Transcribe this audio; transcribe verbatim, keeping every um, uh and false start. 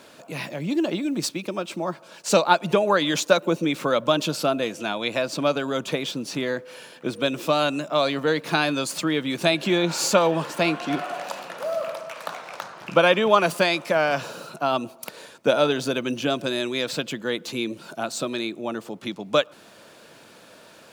Yeah, are you gonna are you gonna be speaking much more? So I, don't worry, you're stuck with me for a bunch of Sundays now. We had some other rotations here. It's been fun. Oh, you're very kind, those three of you. Thank you so thank you. But I do want to thank uh, um, the others that have been jumping in. We have such a great team, uh, so many wonderful people. But